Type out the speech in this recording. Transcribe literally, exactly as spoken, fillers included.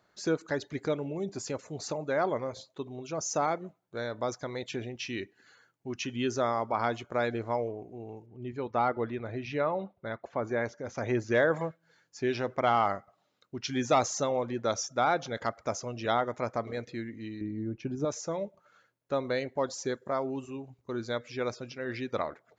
precisa ficar explicando muito assim, a função dela, né? Todo mundo já sabe. É, basicamente a gente utiliza a barragem para elevar o, o nível d'água ali na região, né? Fazer essa reserva, seja para utilização ali da cidade, né? Captação de água, tratamento e, e utilização. Também pode ser para uso, por exemplo, de geração de energia hidráulica.